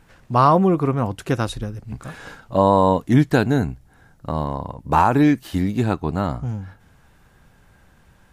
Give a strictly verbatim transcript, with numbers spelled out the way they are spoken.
마음을 그러면 어떻게 다스려야 됩니까? 어, 일단은 어, 말을 길게 하거나 음.